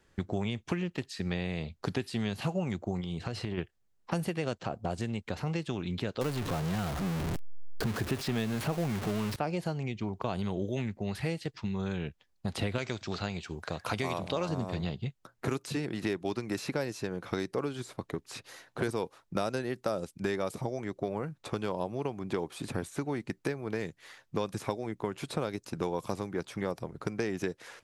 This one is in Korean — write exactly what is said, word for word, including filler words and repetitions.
육십이 풀릴 때쯤에, 그때쯤이면 사십, 육십이 사실 한 세대가 다 낮으니까 상대적으로 인기가 떨어질 거 아니야. 음. 그럼 그때쯤에는 사십, 육십을 싸게 사는 게 좋을까? 아니면 오십, 육십 새 제품을 그냥 제 가격 주고 사는 게 좋을까? 가격이 아, 좀 떨어지는 편이야, 이게? 그렇지. 이제 모든 게 시간이 지나면 가격이 떨어질 수밖에 없지. 그래서 나는 일단 내가 사십, 육십을 전혀 아무런 문제 없이 잘 쓰고 있기 때문에 너한테 사십, 육십을 추천하겠지. 너가 가성비가 중요하다면. 근데 이제